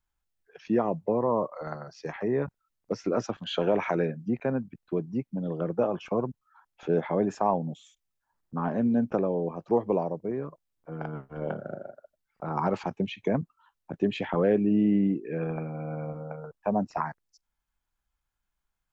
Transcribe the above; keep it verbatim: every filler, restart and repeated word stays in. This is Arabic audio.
في عبارة آه، سياحية، بس للأسف مش شغالة حاليا. دي كانت بتوديك من الغردقة لشرم في حوالي ساعة ونص. مع إن أنت لو هتروح بالعربية، آه، آه، عارف هتمشي كام؟ هتمشي حوالي آه، ثماني ساعات.